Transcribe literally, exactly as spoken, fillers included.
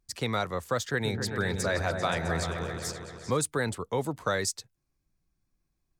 This came out of a frustrating experience I had buying razor blades. Most brands were overpriced,